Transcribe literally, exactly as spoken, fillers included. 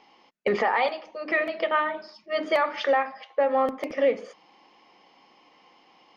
Im Vereinigten Königreich wird sie auch Schlacht bei Monte Cristo